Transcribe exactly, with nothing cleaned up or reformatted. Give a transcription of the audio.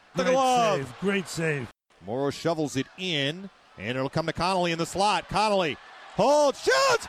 The great glove. Save. Great save. Morrow shovels it in, and it'll come to Connolly in the slot. Connolly holds, shoots,